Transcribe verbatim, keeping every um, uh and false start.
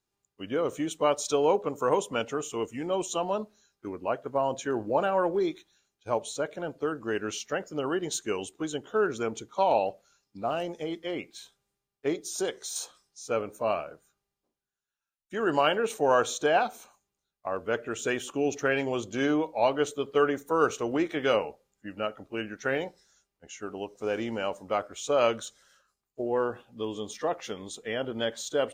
We do have a few spots still open for host mentors, so if you know someone who would like to volunteer one hour a week to help second and third graders strengthen their reading skills, please encourage them to call nine eight eight, eight six seven five. A few reminders for our staff. Our Vector Safe Schools training was due August the thirty-first, a week ago. If you've not completed your training, make sure to look for that email from Doctor Suggs for those instructions and the next steps